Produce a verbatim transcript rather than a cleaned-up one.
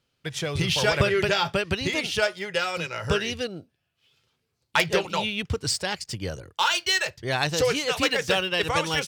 It shows he shut you but, down. But, but even, he shut you down in a hurry. But even I don't you know. You, you put the stacks together. I did it. Yeah, I thought so he, if he'd like have said, done it, I'd have been like,